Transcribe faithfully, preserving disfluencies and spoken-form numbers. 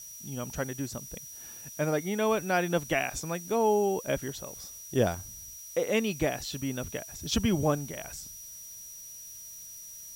you know, I'm trying to do something. And they're like, you know what? Not enough gas. I'm like, go F yourselves. Yeah. A- any gas should be enough gas. It should be one gas.